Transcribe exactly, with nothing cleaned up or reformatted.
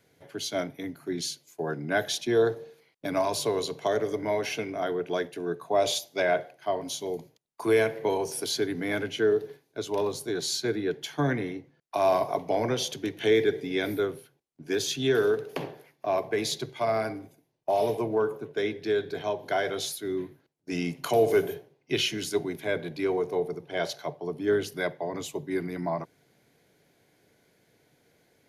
percent increase for next year. And also, as a part of the motion, I would like to request that council grant both the city manager as well as the city attorney uh, a bonus to be paid at the end of this year uh, based upon all of the work that they did to help guide us through the COVID issues that we've had to deal with over the past couple of years. That bonus will be in the amount of